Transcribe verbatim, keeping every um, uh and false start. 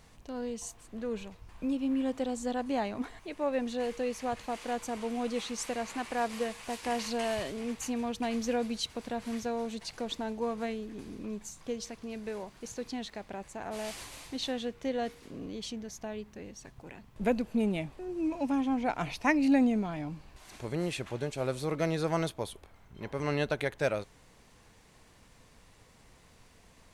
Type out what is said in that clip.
To jest dużo. Nie wiem, ile teraz zarabiają. Nie powiem, że to jest łatwa praca, bo młodzież jest teraz naprawdę taka, że nic nie można im zrobić. Potrafią założyć kosz na głowę i nic. Kiedyś tak nie było. Jest to ciężka praca, ale myślę, że tyle, jeśli dostali, to jest akurat. Według mnie nie. Uważam, że aż tak źle nie mają. Powinni się podjąć, ale w zorganizowany sposób. Na pewno nie tak jak teraz.